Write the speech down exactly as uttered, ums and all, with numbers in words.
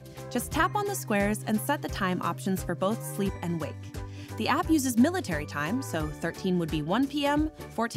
Just tap on the squares and set the time options for both sleep and wake. The app uses military time, so thirteen would be one p m, fourteen